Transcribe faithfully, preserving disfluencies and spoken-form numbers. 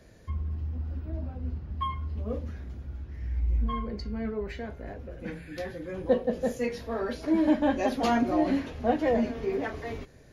Whoop. I went too might have overshot that, but you guys are going to go to six first. That's where I'm going. Okay. Thank you. Have a great day.